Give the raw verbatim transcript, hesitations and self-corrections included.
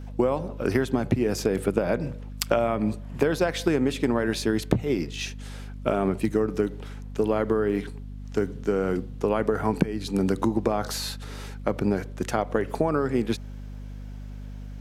Well, here's my P S A for that. Um, there's actually a Michigan Writer Series page. Um, if you go to the, the library, the, the, the library homepage, and then the Google box up in the, the top right corner, you just